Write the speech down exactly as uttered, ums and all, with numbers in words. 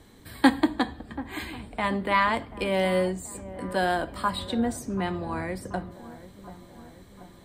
And that is the posthumous memoirs of